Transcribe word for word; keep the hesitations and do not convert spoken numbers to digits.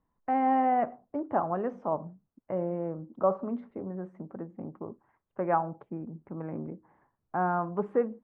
É, então, olha só, é, gosto muito de filmes assim, por exemplo, vou pegar um que, que eu me lembre. Ah, você